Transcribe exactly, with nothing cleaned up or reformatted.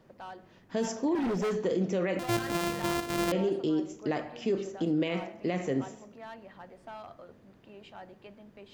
Her school uses the interactive learning aids like cubes in math lessons.